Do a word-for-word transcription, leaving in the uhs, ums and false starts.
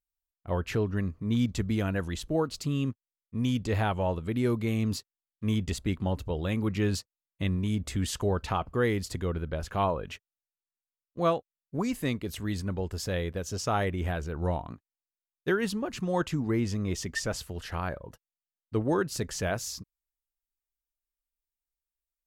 Our children need to be on every sports team, need to have all the video games, need to speak multiple languages, and need to score top grades to go to the best college. Well, we think it's reasonable to say that society has it wrong. There is much more to raising a successful child. The word success